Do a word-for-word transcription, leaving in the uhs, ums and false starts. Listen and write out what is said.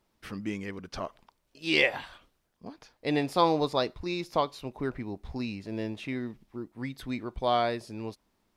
from being able to talk. Yeah. What? And then someone was like, please talk to some queer people, please. And then she re- retweet replies and was